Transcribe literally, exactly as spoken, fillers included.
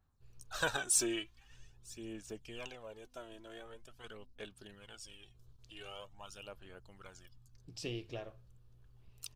Sí, sí, sé que Alemania también, obviamente, pero el primero sí iba más a la fija con Brasil. Sí, claro.